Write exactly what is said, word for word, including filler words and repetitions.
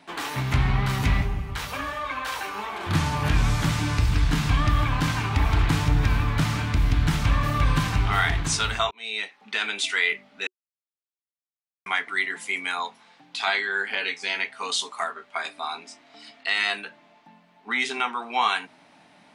Alright, so to help me demonstrate that my breeder female tiger head axanthic coastal carpet pythons, and reason number one